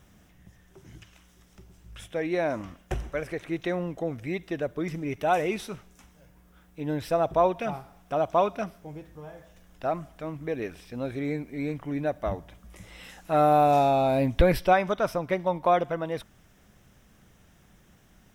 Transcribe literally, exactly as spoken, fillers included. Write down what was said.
Gostaria, parece que aqui tem um convite da Polícia Militar, é isso? E não está na pauta? Está tá na pauta? Convite para o Ed. Tá, então beleza, se nós iríamos incluir na pauta. Ah, então está em votação. Quem concorda, permaneça.